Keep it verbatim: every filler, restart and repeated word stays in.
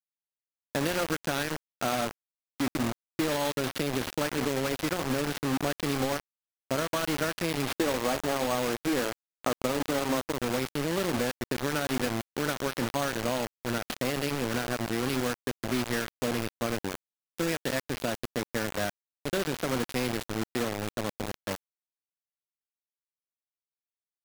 And then over time, uh, you can feel all those changes slightly go away. You don't notice them much anymore. But our bodies are changing still right now while we're here. Our bones and our muscles are wasting a little bit because we're not even, we're not working hard at all. We're not standing and we're not having to do any work just to be here floating in front of you. So we have to exercise to take care of that. But those are some of the changes that we feel when we come up with this.